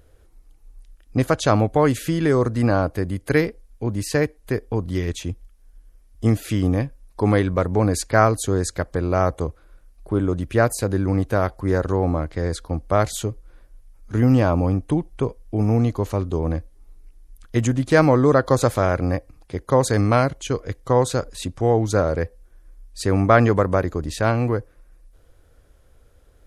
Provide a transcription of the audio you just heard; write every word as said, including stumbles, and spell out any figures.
Ne facciamo poi file ordinate di tre o di sette o dieci. Infine, come il barbone scalzo e scappellato, quello di Piazza dell'Unità qui a Roma che è scomparso, riuniamo in tutto un unico faldone e giudichiamo allora cosa farne, che cosa è marcio e cosa si può usare, se un bagno barbarico di sangue,